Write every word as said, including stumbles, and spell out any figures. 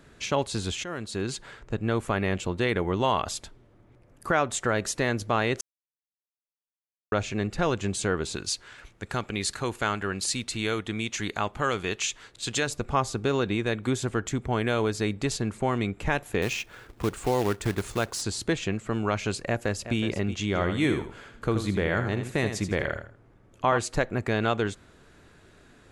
Schultz's assurances that no financial data were lost. CrowdStrike stands by its Russian intelligence services. The company's co-founder and C T O Dmitry Alperovich suggests the possibility that Guccifer two point oh is a disinforming catfish put forward to deflect suspicion from Russia's F S B, F S B and G R U, G R U Cozy Bear and Fancy Bear. Ars Technica and others